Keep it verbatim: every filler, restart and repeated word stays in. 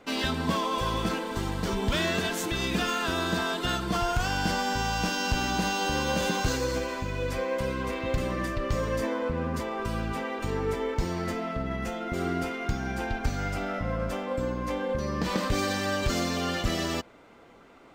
Mi amor, tú eres mi gran amor.